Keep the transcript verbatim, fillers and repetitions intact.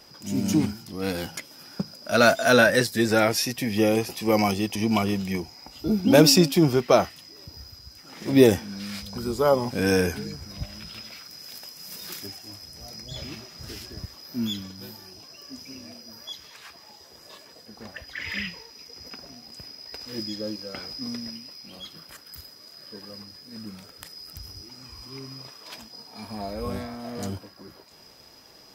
Mm. Tout. Ouais. À la, à la S deux A, si tu viens, tu vas manger, toujours manger bio. Mm-hmm. Même si tu ne veux pas. Ou bien? C'est ça, non? Euh. Mm. Ah, ouais.